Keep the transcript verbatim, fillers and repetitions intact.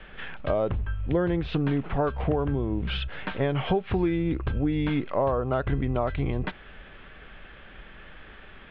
uh, learning some new parkour moves, and hopefully we are not going to be knocking into